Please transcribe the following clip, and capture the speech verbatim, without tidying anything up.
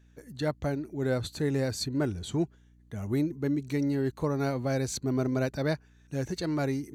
ጃፓን ወደ አውስትራሊያ ሲመለሱ ዳርዊን በሚገኘው የኮሮና ቫይረስ መመርመሪያ ጣቢያ ለተጨማሪ